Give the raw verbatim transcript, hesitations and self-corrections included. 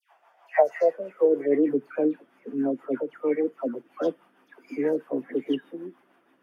Operating code very difficult in my project code for the first year competition.